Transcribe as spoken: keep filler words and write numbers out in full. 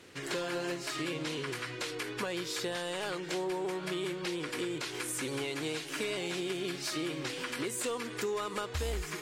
Chini maisha yangu mimi sinyenyekei chini, nisio mtu wa mapenzi.